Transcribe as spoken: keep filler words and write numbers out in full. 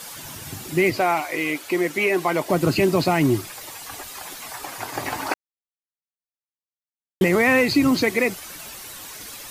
de esa eh, que me piden para los cuatrocientos años. Les voy a decir un secreto.